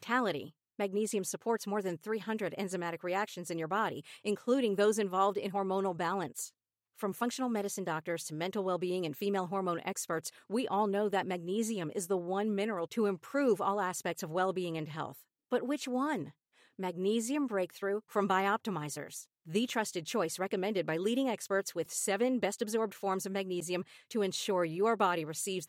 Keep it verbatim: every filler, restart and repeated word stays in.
Vitality. Magnesium supports more than three hundred enzymatic reactions in your body, including those involved in hormonal balance. From functional medicine doctors to mental well-being and female hormone experts, we all know that magnesium is the one mineral to improve all aspects of well-being and health. But which one? Magnesium Breakthrough from Bioptimizers, the trusted choice recommended by leading experts with seven best-absorbed forms of magnesium to ensure your body receives